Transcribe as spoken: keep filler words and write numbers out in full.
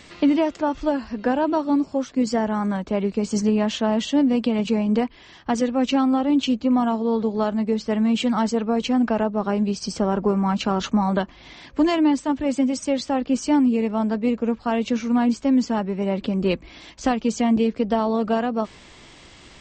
İndi ətraflı Qarabağın xoşgüzəranı, təhlükəsizlik yaşayışı və gələcəyində Azərbaycanlıların ciddi maraqlı olduqlarını göstərmək üçün Azərbaycan Qarabağa investisiyalar qoymaya çalışmalıdır. Bunu Ermənistan prezidenti Serj Sarkisyan Yerevanda bir qrup xarici jurnalistə müsahibə verərkən deyib. Sarkisyan deyib ki, Dağlıq Qarabağ